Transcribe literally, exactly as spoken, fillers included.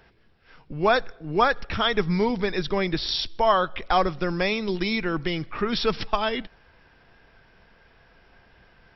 What, what kind of movement is going to spark out of their main leader being crucified?